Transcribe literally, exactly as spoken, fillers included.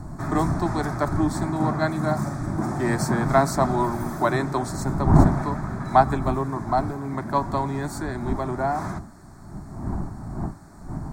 pronto poder estar produciendo uva orgánica que se transa por un cuarenta o un sesenta por ciento más del valor normal en el mercado estadounidense, es muy valorada.